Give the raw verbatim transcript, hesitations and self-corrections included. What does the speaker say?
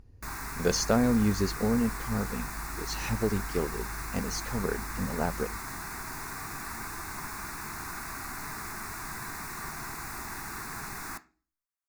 The style uses ornate carving, is heavily gilded, and is covered in elaborate